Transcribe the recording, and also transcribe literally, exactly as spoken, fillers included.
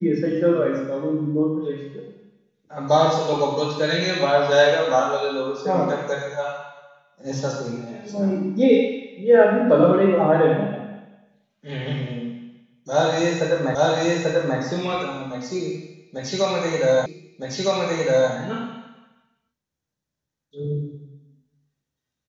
ये सही चल रहा है इसका, वो बहुत है इसको। अब बाहर से लोग अप्रोच करेंगे, बाहर जाएगा, बाहर वाले लोगों से हाँ कांटेक्ट करेगा। ऐसा सीन है इसका। हाँ, ये ये अभी बड़ा बड़े बाहर है ना। हम्म बाहर ये सब बाहर ये सब मैक्सिमम मैक्सी मेक्सिको में ही रहा मेक्सिको में ही रहा है ना। हम्म,